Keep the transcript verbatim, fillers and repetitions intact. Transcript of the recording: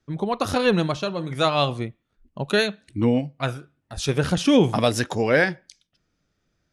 במקומות אחרים, למשל במגזר הערבי, אוקיי? נו. אז, אז שזה חשוב. אבל זה קורה?